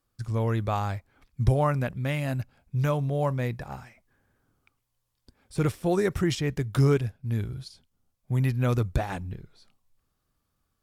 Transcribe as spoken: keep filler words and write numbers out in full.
his glory by, born that man no more may die. So to fully appreciate the good news, we need to know the bad news.